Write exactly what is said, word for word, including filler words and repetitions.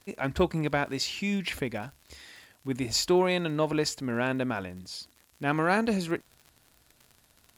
I'm talking about this huge figure with the historian and novelist Miranda Malins. Now, Miranda has written